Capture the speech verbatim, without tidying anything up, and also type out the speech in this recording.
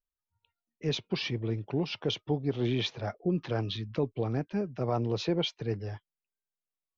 És possible inclús que es pugui registrar un trànsit del planeta davant la seva estrella.